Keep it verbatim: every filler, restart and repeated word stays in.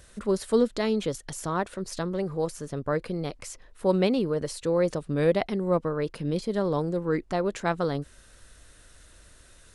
It was full of dangers aside from stumbling horses and broken necks, for many were the stories of murder and robbery committed along the route they were travelling.